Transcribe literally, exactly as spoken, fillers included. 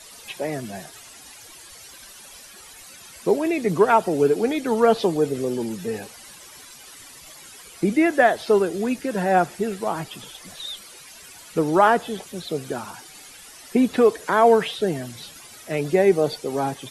Stand that. But we need to grapple with it. We need to wrestle with it a little bit. He did that so that we could have His righteousness. The righteousness of God. He took our sins and gave us the righteousness.